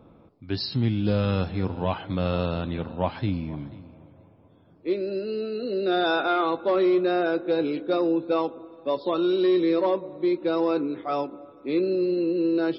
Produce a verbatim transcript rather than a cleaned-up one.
بسم الله الرحمن الرحيم إنا أعطيناك الكوثر فصل لربك وانحر إن